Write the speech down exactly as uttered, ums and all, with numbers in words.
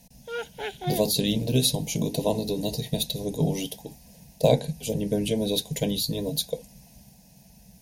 Dwa cylindry są przygotowane do natychmiastowego użytku, tak, że nie będziemy zaskoczeni znienacka